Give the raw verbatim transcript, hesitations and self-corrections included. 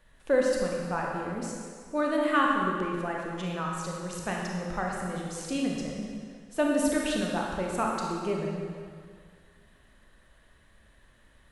First twenty-five years, more than half of the brief life of Jane Austen, were spent in the parsonage of Steventon. Some description of that place ought to be given.